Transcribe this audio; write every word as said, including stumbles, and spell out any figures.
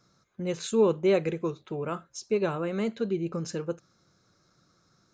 Nel suo "De agricultura" spiegava i metodi di conservazione.